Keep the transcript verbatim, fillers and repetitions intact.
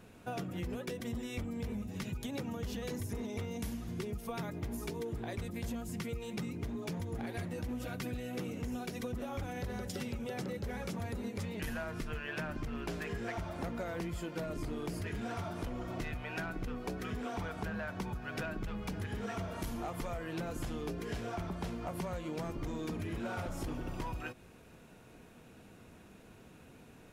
You know they believe me. Kini mo shensi. In fact, I did be chance if you need it. I got the push out to limit. Not to go down my energy. Me and the grind for living. Relax, relax, sick, sick. I carry shoulder so sick. Minato, Bluetooth, Bella, Brigato. How far relax, how far you want go relax.